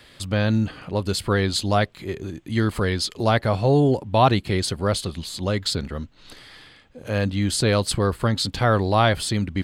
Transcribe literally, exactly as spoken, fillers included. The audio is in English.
been, I love this phrase, like your phrase, like a whole body case of restless leg syndrome. And you say elsewhere, Frank's entire life seemed to be